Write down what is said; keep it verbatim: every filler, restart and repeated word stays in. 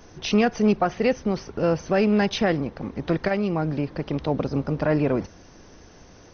подчиняться непосредственно своим начальникам, и только они могли их каким-то образом контролировать.